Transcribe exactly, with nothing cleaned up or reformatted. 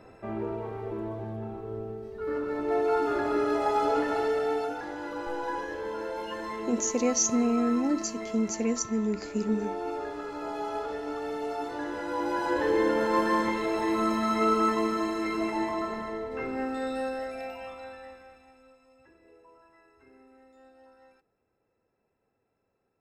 Интересные мультики, интересные мультфильмы.